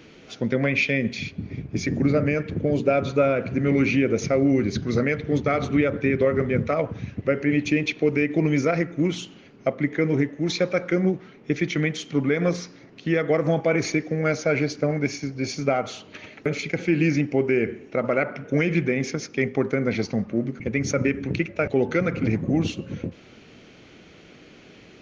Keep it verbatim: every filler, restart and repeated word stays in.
Mas quando tem uma enchente, esse cruzamento com os dados da epidemiologia, da saúde, esse cruzamento com os dados do I A T, do órgão ambiental, vai permitir a gente poder economizar recursos, aplicando o recurso e atacando efetivamente os problemas que agora vão aparecer com essa gestão desses, desses dados. A gente fica feliz em poder trabalhar com evidências, que é importante na gestão pública. A gente tem que saber por que está colocando aquele recurso.